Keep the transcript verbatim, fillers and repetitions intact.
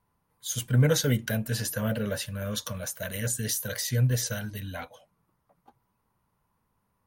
Sus primeros habitantes estaban relacionados con las tareas de extracción de sal del lago.